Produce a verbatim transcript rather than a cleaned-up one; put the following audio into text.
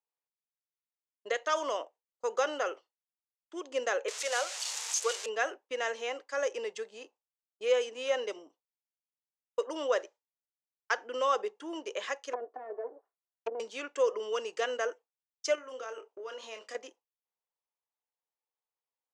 nde tawno ko gandal tuutgindal e pinal wonɗingal pinal hen kala ina jogii yiyande mum ko ɗum waɗi addunoɓe tuumde e hakkilantagal ene jilto ɗum woni gandal cellungal won hen kadi